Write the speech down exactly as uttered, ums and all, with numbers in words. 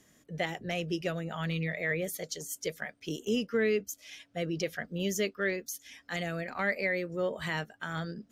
that may be going on in your area, such as different P E groups, maybe different music groups. I know in our area, we'll have um,